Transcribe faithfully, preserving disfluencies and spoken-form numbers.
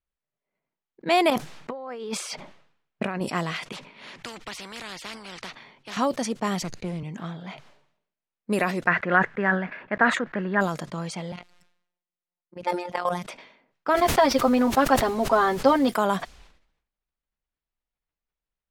Mene pois, Rani älähti, tuuppasi Miran sängyltä ja hautasi päänsä tyynyn alle. Mira hypähti lattialle ja tassutteli jalalta toiselle. Mitä mieltä olet? Kannattaisiko minun pakata mukaan tonnikala